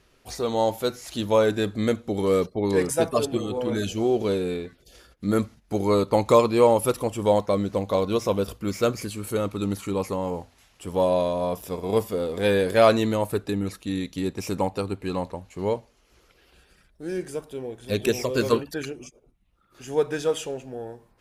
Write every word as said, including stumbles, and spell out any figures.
Forcément, en fait, ce qui va aider même pour, euh, pour euh, tes tâches Exactement, de tous ouais. les jours et même pour euh, ton cardio, en fait, quand tu vas entamer ton cardio, ça va être plus simple si tu fais un peu de musculation avant. Tu vas faire, refaire- ré- réanimer en fait tes muscles qui, qui étaient sédentaires depuis longtemps, tu vois? Oui, exactement, Et quelles exactement. sont La, tes la autres... vérité, je, je- je vois déjà le changement, hein.